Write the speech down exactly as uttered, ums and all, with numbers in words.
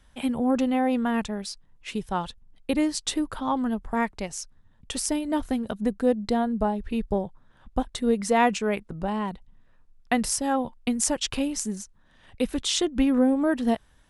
In ordinary matters, she thought, it is too common a practice, to say nothing of the good done by people, but to exaggerate the bad. And so, in such cases, if it should be rumored that